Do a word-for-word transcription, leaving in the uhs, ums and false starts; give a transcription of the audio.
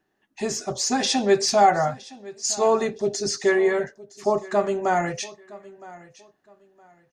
His obsession with Sarah slowly puts his career, forthcoming marriage.